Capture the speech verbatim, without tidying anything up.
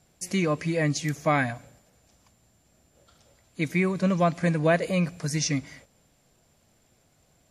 or P N G file. If you don't want to print white ink position,